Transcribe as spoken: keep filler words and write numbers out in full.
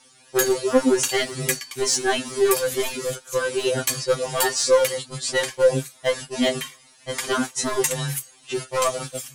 When the world was ended, this night will remain for me until the last soul is sent home at the end, and not till death should follow.